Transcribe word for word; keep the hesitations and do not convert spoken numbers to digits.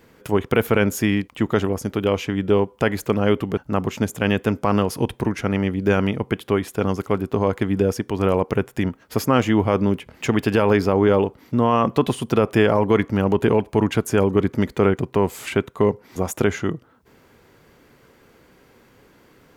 tvojich preferencií ti ukáže vlastne to ďalšie video. Takisto na YouTube na bočnej strane ten panel s odporúčanými videami, opäť to isté na základe toho, aké videá si pozerala predtým. Sa snaží uhadnúť, čo by ťa ďalej zaujalo. No a toto sú teda tie algoritmy alebo tie odporúčacie algoritmy, ktoré toto všetko zastrešujú.